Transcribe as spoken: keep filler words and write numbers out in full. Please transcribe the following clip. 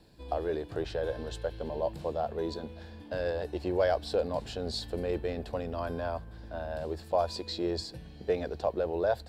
I really appreciate it and respect them a lot for that reason. Uh, if you weigh up certain options, for me being twenty-nine now, uh, with five, six years being at the top level left,